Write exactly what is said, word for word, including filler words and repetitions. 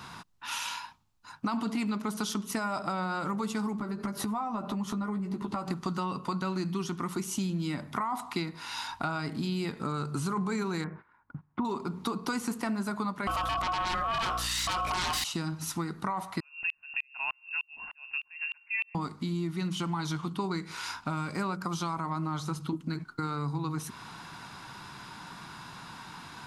Нам потрібно просто, щоб ця е, робоча група відпрацювала, тому що народні депутати подали, подали дуже професійні правки е, і е, зробили ту, ту, той системний законопроект, ще свої правки. І він вже майже готовий. Елла Кавжарова, наш заступник голови